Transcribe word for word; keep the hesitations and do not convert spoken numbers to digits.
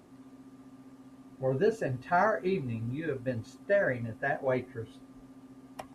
For this entire evening you have been staring at that waitress.